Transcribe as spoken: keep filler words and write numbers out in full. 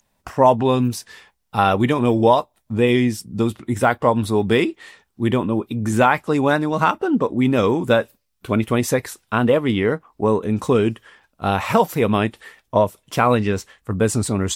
problems. Uh, we don't know what these, those exact problems will be. We don't know exactly when it will happen, but we know that twenty twenty-six and every year will include a healthy amount of challenges for business owners